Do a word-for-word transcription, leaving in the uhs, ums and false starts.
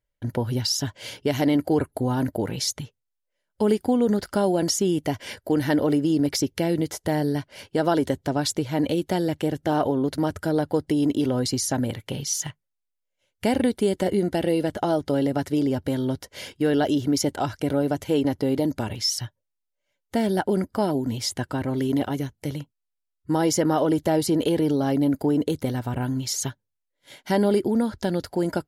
pohjassa ja hänen kurkkuaan kuristi. Oli kulunut kauan siitä, kun hän oli viimeksi käynyt täällä, ja valitettavasti hän ei tällä kertaa ollut matkalla kotiin iloisissa merkeissä. Kärrytietä ympäröivät aaltoilevat viljapellot, joilla ihmiset ahkeroivat heinätöiden parissa. Täällä on kaunista, Karoliine ajatteli. Maisema oli täysin erilainen kuin Etelävarangissa. Hän oli unohtanut, kuinka